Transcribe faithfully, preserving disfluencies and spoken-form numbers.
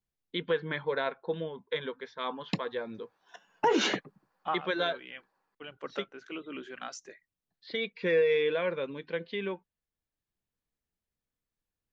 y pues mejorar como en lo que estábamos fallando. Ah, y pues la, bien. Lo importante sí, es que lo solucionaste. Sí, quedé la verdad muy tranquilo.